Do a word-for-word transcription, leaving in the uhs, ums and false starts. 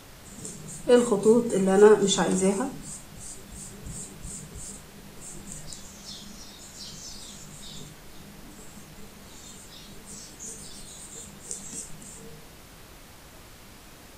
الخطوط اللي انا مش عايزاها.